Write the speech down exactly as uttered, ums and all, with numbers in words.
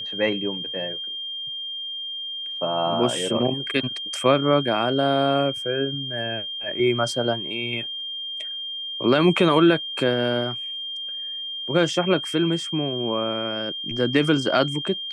في باقي اليوم بتاعي وكده. فا ايه بص، رأيك؟ ممكن تتفرج على فيلم آه، ايه مثلا ايه. والله ممكن اقول لك آه، ممكن اشرح لك فيلم اسمه ذا ديفلز ادفوكيت.